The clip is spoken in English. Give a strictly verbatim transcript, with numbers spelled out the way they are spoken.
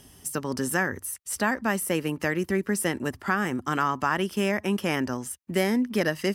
desserts. Start by saving thirty-three percent with Prime on all body care and candles. Then get a